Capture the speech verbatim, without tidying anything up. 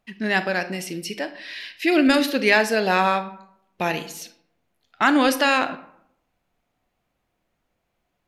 nu neapărat nesimțită. Fiul meu studiază la Paris. Anul ăsta